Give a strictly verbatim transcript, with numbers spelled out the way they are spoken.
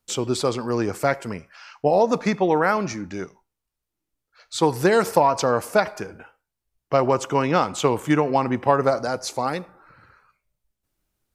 so this doesn't really affect me. Well, all the people around you do. So their thoughts are affected by what's going on. So if you don't want to be part of that, that's fine.